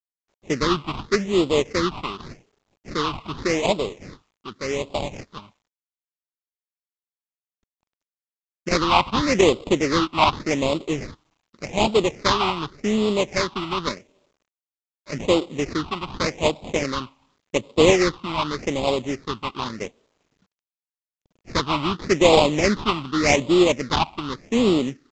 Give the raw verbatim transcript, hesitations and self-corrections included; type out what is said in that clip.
So they disfigure their faces so as to show others that they are fasting. Now the alternative to the weight loss lament is the habit of following the theme of healthy living. And so this isn't a self-help sermon, but bear with me on this analogy for a bit longer. Several weeks ago I mentioned the idea of adopting a theme